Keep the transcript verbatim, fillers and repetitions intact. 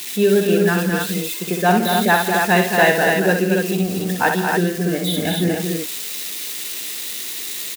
Tiere demnach nicht. Die Gesamtsterblichkeit sei bei übergewichtigen und adipösen Menschen erhöht.